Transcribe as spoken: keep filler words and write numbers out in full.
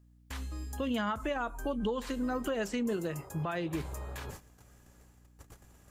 तो यहाँ पे आपको दो सिग्नल तो ऐसे ही मिल गए बाय के।